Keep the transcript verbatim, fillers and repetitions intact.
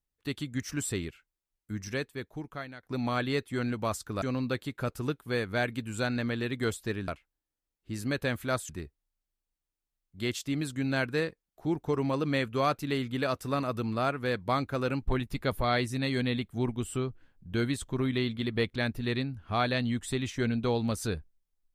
Teki güçlü seyir, ücret ve kur kaynaklı maliyet yönlü baskılar, enflasyonundaki katılık ve vergi düzenlemeleri gösterilir. Hizmet enflasyonu. Geçtiğimiz günlerde kur korumalı mevduat ile ilgili atılan adımlar ve bankaların politika faizine yönelik vurgusu, döviz kuru ile ilgili beklentilerin halen yükseliş yönünde olması,